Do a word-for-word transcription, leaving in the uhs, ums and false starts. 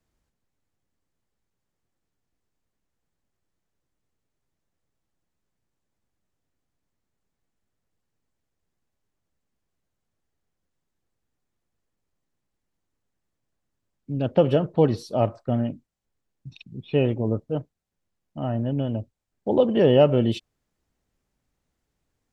Ya tabii canım, polis artık hani şey olursa aynen öyle. Olabiliyor ya böyle iş.